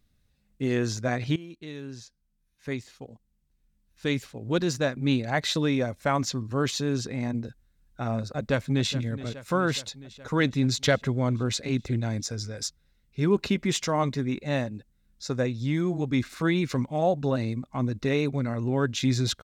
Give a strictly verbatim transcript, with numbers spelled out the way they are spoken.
is that he is faithful. Faithful. What does that mean? Actually, I found some verses and uh, a definition, definition here. But definition, first, definition, Corinthians definition, chapter one, verse eight through nine says this. He will keep you strong to the end, so that you will be free from all blame on the day when our Lord Jesus